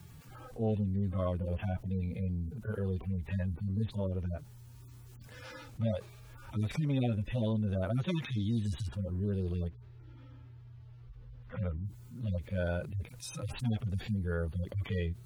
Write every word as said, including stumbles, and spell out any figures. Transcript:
old and new guard that was happening in the early twenty tens. We missed a lot of that. But I was coming out of the tail end of that. I was actually using this as a really, like, kind of like a, like a snap of the finger of, like, okay,